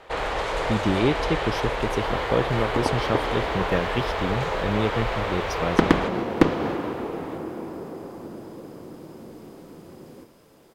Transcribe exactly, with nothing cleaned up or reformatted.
Die Diätetik beschäftigt sich auch heute noch wissenschaftlich mit der „richtigen“ Ernährung und Lebensweise.